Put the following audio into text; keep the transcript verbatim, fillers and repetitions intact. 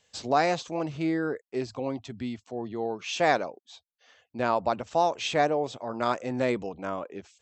This last one here is going to be for your shadows. Now, by default, shadows are not enabled. Now, if